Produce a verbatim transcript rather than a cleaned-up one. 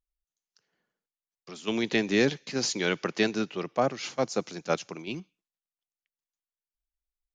Presumo entender que a senhora pretende deturpar os fatos apresentados por mim?